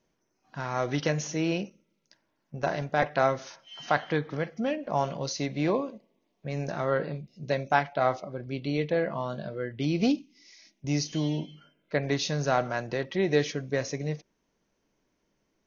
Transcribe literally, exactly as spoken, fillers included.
uh, we can see the impact of factor commitment on O C B O, mean our the impact of our mediator on our D V. These two conditions are mandatory. There should be a significant